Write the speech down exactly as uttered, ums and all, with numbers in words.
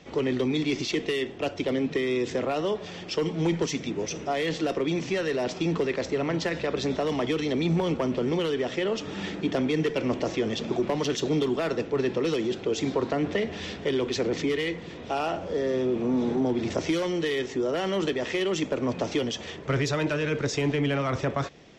Con el dos mil diecisiete prácticamente cerrado, son muy positivos. Es la provincia de las cinco de Castilla-La Mancha que ha presentado mayor dinamismo en cuanto al número de viajeros y también de pernoctaciones. Ocupamos el segundo lugar después de Toledo, y esto es importante en lo que se refiere a eh, movilización de ciudadanos, de viajeros y pernoctaciones. Precisamente ayer el presidente Emiliano García Paje